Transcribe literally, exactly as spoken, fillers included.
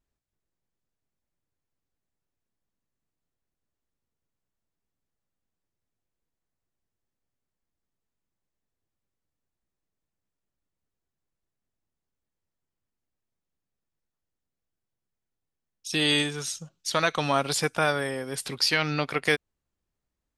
Sí, es- suena como a receta de destrucción, no creo que